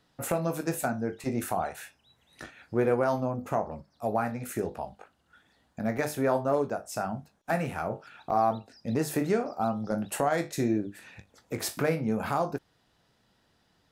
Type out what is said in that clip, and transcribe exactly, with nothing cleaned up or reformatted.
In front of a Defender T D five with a well-known problem, a winding fuel pump. And I guess we all know that sound. Anyhow, um, in this video I'm going to try to explain you how the